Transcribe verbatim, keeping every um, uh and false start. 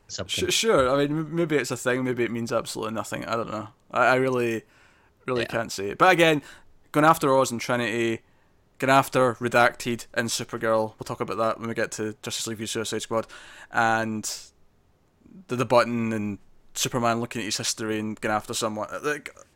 something. Sure, I mean, maybe it's a thing, maybe it means absolutely nothing. I don't know. I, I really, really yeah. can't say it. But again, going after Oz and Trinity, going after Redacted and Supergirl. We'll talk about that when we get to Justice League v Suicide Squad. And the, the Button and Superman looking at his history and going after someone. Like,